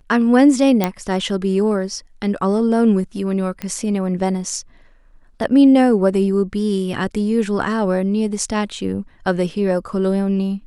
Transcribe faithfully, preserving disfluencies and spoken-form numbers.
On Wednesday next I shall be yours, and all alone with you in your casino in Venice. Let me know whether you will be at the usual hour near the statue of the hero Colleoni.